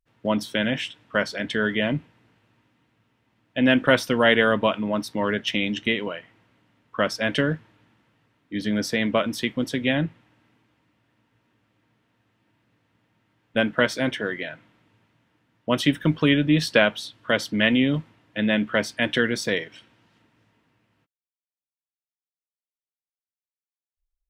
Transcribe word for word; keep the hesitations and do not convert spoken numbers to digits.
Once finished, press Enter again, and then press the right arrow button once more to change gateway. Press Enter, using the same button sequence again, then press Enter again. Once you've completed these steps, press Menu and then press Enter to save.